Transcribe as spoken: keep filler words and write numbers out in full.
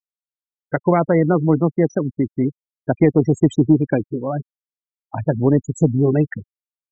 Taková ta jedna z možností, jak se ucvičit, tak je to, že si všichni říkají, ty vole, a tak on je přece dealmaker.